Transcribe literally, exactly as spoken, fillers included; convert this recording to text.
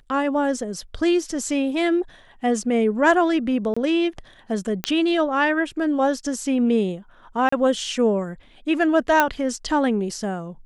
I was as pleased to see him as may readily be believed, as the genial Irishman was to see me, I was sure, even without his telling me so.